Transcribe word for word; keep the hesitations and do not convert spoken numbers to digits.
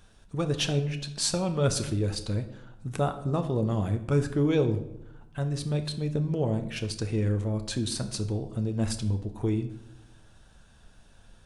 The weather changed so unmercifully yesterday that Lovell and I both grew ill, and this makes me the more anxious to hear of our too sensible and inestimable Queen.